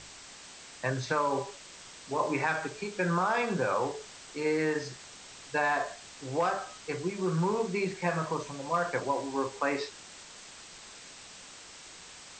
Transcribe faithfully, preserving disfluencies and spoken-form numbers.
And so what we have to keep in mind, though, is that what if we remove these chemicals from the market, what will replace